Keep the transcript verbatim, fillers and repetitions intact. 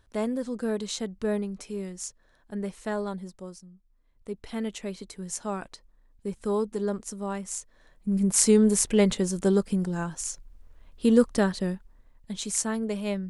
Then little Gerda shed burning tears, and they fell on his bosom. They penetrated to his heart. They thawed the lumps of ice and consumed the splinters of the looking-glass. He looked at her, and she sang the hymn